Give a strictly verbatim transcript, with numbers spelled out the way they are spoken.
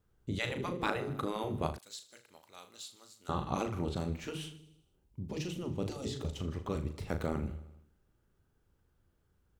ییٚلہِ بہٕ پنٕنۍ کٲم وقتس پٮ۪ٹھ مۄکلاونس منٛز نااہل روزان چھُس بہٕ چھُس نہٕ وۄدٲسۍ گژھُن رُکٲوِتھ ہٮ۪کان۔